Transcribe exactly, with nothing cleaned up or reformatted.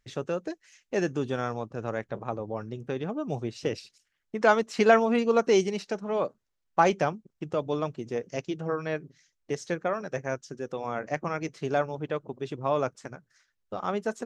হতে হতে এদের দুজনের মধ্যে ধরো একটা ভালো বন্ডিং তৈরি হবে, মুভি শেষ। কিন্তু আমি থ্রিলার মুভিগুলোতে এই জিনিসটা ধরো পাইতাম, কিন্তু বললাম কি যে একই ধরনের টেস্টের কারণে দেখা যাচ্ছে যে তোমার এখন আর কি থ্রিলার মুভিটাও খুব বেশি ভালো লাগছে না। তো আমি চাচ্ছি